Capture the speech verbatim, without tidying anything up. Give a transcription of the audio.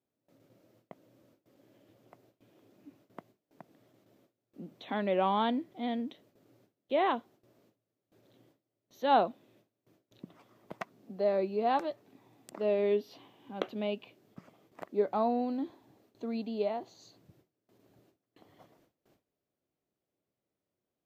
turn it on, and yeah. So, there you have it. There's how to make your own three D S.